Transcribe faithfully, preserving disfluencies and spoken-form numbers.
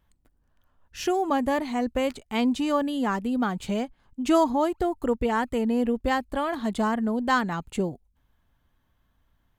શું mother HelpAge એનજીઓની યાદીમાં છે? જો હોય તો કૃપયા તેને રૂપિયા ત્રણ હજારનું દાન આપજો.